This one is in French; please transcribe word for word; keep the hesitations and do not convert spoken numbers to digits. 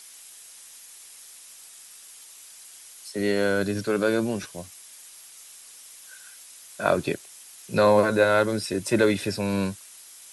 C'est euh, Les Étoiles Vagabondes, je crois. Ah, ok. Non, le dernier album, c'est tu sais, là où il fait son,